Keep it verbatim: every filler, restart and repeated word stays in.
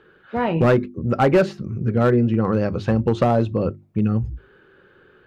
Right. Like, I guess the Guardians, you don't really have a sample size, but, you know,